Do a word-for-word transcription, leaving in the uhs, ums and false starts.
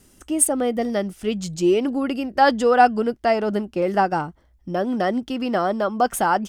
ಬೇಸ್ಗೆ ಸಮಯದಲ್ ನನ್ ಫ್ರಿಡ್ಜ್ ಜೇನುಗೂಡಿಗಿಂತ ಜೋರಾಗ್ ಗುನುಗ್ತಾ ಇರೋದನ್ ಕೇಳ್ದಾಗ ನಂಗ್ ನನ್ ಕಿವಿನ ನಂಬಕ್ ಸಾಧ್ಯ